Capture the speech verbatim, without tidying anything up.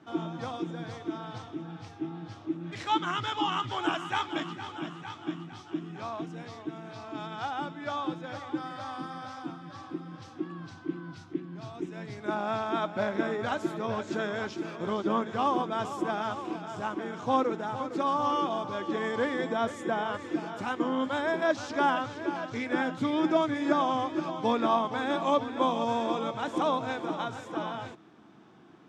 میخوام همه با هم منظم بگیم یا زینب یا زینب یا زینب به غیر از تو چشم رو دنیا بستم زمین خوردم تا بگیری دستم تموم عشقم اینه تو دنیا غلام ام المصائب هستم